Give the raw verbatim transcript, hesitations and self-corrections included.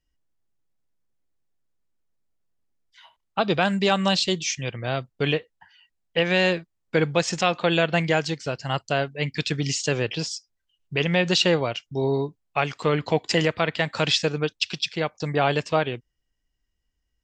Abi ben bir yandan şey düşünüyorum ya. Böyle eve böyle basit alkollerden gelecek zaten. Hatta en kötü bir liste veririz. Benim evde şey var. Bu alkol, kokteyl yaparken karıştırdığım böyle çıkı çıkı yaptığım bir alet var ya.